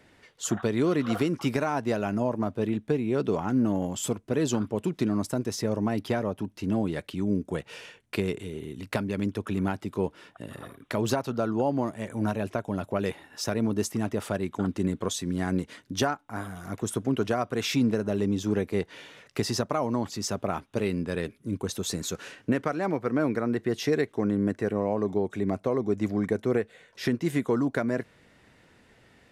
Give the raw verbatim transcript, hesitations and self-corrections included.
superiori di venti gradi alla norma per il periodo hanno sorpreso un po' tutti, nonostante sia ormai chiaro a tutti noi, a chiunque, che eh, il cambiamento climatico eh, causato dall'uomo è una realtà con la quale saremo destinati a fare i conti nei prossimi anni, già a, a questo punto, già a prescindere dalle misure che, che si saprà o non si saprà prendere in questo senso. Ne parliamo, per me è un grande piacere, con il meteorologo, climatologo e divulgatore scientifico Luca Mercatini.